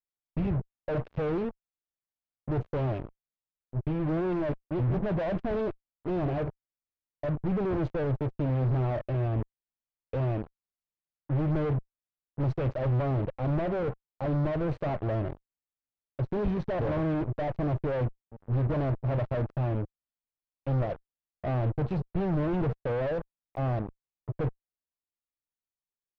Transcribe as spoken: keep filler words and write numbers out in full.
be okay with failing. Be willing, like, with, with my dog training, man, I've, I've, we've been doing this for over fifteen years now, and, and we've made mistakes. I've learned. I never, I never stop learning. As soon as you stop yeah. learning, that's when I feel like you're gonna have a hard time in life. Um, but just being willing to fail, um, but